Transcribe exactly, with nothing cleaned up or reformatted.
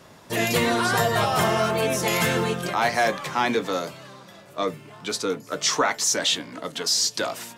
I had kind of a, a just a, a tracked session of just stuff.